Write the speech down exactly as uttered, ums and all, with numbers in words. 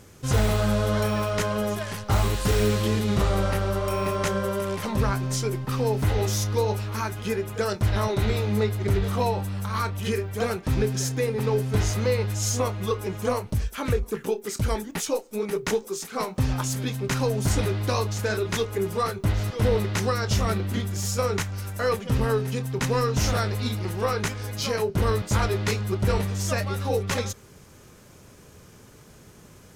I'm thinking mine. I'm rocking to the core for a score. I get it done. I don't mean making the call. I get it done. Nigga standing over his man, slump looking dumb. I make the bookers come, you talk when the bookers come. I speak in codes to the thugs that are looking run. On the grind trying to beat the sun. Early bird get the worms trying to eat and run. Jailbirds out of date with them, sat in court case.